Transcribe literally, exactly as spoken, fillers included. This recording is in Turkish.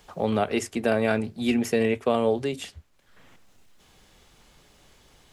Onlar eskiden yani yirmi senelik falan olduğu için.